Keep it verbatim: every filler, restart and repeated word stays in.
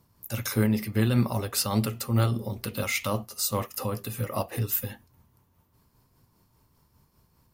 Der König-Willem-Alexander-Tunnel unter der Stadt sorgt heute für Abhilfe.